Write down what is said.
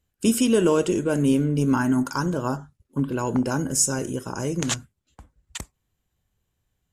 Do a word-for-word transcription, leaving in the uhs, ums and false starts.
Wie viele Leute übernehmen die Meinung anderer und glauben dann, es sei ihre eigene?